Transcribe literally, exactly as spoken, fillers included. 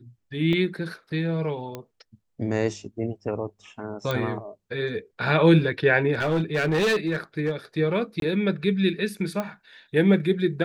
ديك اختيارات. ماشي، اديني اختيارات عشان أصل طيب انا. أه هقول لك، يعني هقول يعني هي يا اختي- اختيارات، يا اما تجيب لي الاسم صح، يا اما تجيب لي